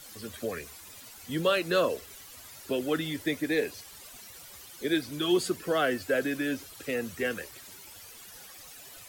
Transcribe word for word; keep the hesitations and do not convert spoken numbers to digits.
Was it twenty? You might know, but what do you think it is? It is no surprise that it is pandemic.